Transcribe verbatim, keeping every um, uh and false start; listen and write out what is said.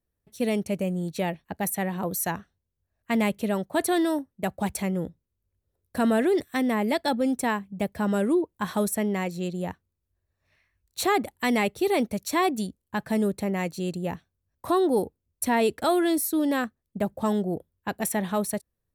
kiranta da Nijar a ƙasar Hausa. Ana kiran Kwatano da Kwatano. Cameroon ana laƙabinta da Kamaru a Hausan Najeriya. Chad ana kiranta Chadi a Kano ta Najeriya. Congo ta yi ƙaurin suna da Congo a ƙasar Hausa.